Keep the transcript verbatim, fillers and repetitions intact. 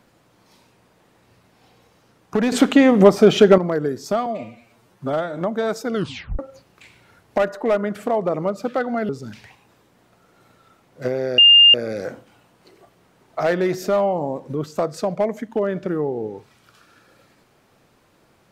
Por isso que você chega numa eleição, né, não que essa eleição particularmente fraudada, mas você pega um exemplo. É, é, a eleição do Estado de São Paulo ficou entre o